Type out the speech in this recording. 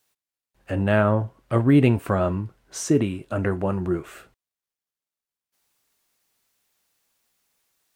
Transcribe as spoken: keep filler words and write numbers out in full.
And now, a reading from City Under One Roof.